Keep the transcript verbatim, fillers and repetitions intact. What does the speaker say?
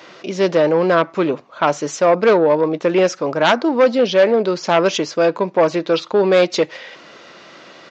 Izvedeno u Napolju, Hasse se obreo u ovom italijanskom gradu, vođen željom da usavrši svoje kompozitorsko umeće.